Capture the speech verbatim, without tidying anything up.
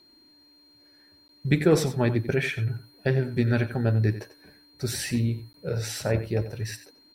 Because of my depression, I have been recommended to see a psychiatrist.